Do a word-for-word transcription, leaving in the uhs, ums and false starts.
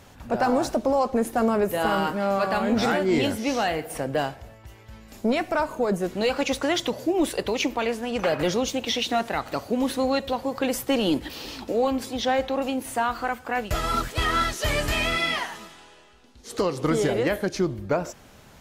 Потому да. что плотный становится. Да, потому что не сбивается, да. Не проходит. Но я хочу сказать, что хумус – это очень полезная еда для желудочно-кишечного тракта. Хумус выводит плохой холестерин, он снижает уровень сахара в крови. Что ж, друзья, Перец. я хочу...